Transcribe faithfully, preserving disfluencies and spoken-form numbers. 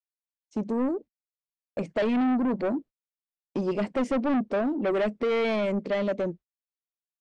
Si tú estás en un grupo y llegaste a ese punto, lograste entrar en la temporada